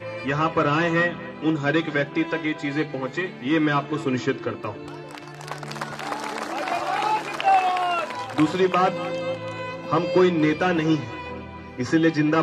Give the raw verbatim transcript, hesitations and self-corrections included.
यहाँ पर आए हैं उन हर एक व्यक्ति तक ये चीजें पहुंचे, ये मैं आपको सुनिश्चित करता हूं। दूसरी बात, हम कोई नेता नहीं है, इसीलिए जिंदा